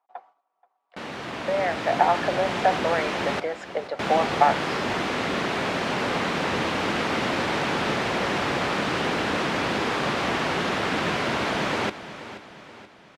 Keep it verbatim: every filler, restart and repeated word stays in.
There, the alchemist separates the disc into four parts.